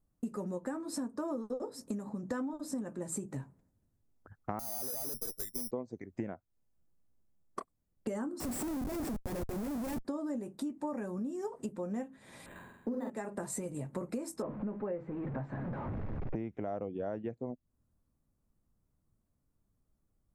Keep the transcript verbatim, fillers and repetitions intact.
y convocamos a todos y nos juntamos en la placita. Ah, vale, vale, perfecto entonces, Cristina. Quedamos así entonces para tener ya todo el equipo reunido y poner una carta seria, porque esto no puede seguir pasando. Sí, claro, ya, ya estamos